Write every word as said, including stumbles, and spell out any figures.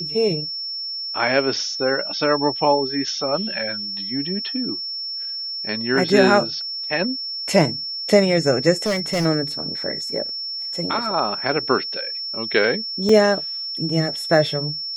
Hey, I have a cere- cerebral palsy son, and you do too. And I yours do have is ten? ten. ten years old. Just turned ten on the twenty-first. Yep. ten years old. Ah, had a birthday. Okay. Yeah. Yeah. Special.